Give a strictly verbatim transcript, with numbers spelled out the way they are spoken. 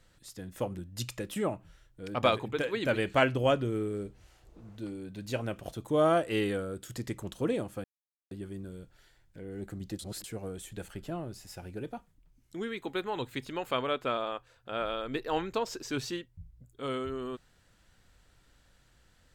c'était une forme de dictature. Euh, ah bah complètement, oui. T'avais mais... pas le droit de, de, de dire n'importe quoi, et euh, tout était contrôlé. Enfin, il y avait une, euh, le comité de censure euh, sud-africain, ça, ça rigolait pas. Oui, oui, complètement. Donc effectivement, enfin voilà, t'as. Euh, mais en même temps, c'est, c'est aussi. Euh...